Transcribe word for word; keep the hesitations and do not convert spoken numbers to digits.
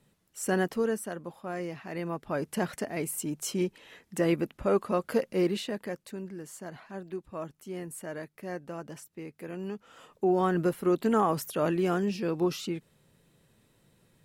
سناتور سربخواه حریم پایتخت ای سی تی دیوید پوکا که ایریشه که تند لسر هر دو پارتیین سرکه دا دست بیکرن و آن بفروتن آسترالیان جبو شیر